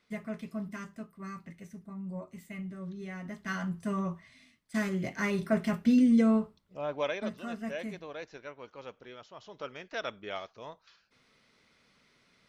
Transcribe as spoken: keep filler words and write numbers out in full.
da qualche contatto qua, perché suppongo, essendo via da tanto, c'hai, hai qualche appiglio, Ah, guarda, hai ragione qualcosa te che che... dovrei cercare qualcosa prima. Insomma, sono talmente arrabbiato